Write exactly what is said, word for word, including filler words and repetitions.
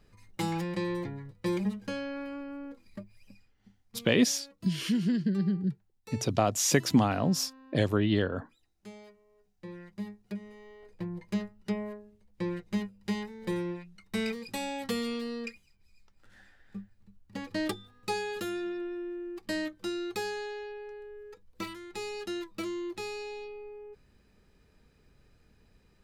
Space? It's about six miles every year.